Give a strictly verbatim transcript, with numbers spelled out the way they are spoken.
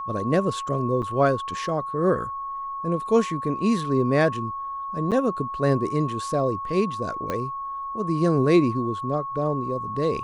but I never strung those wires to shock her. And of course you can easily imagine I never could plan to injure Sally Page that way, or the young lady who was knocked down the other day.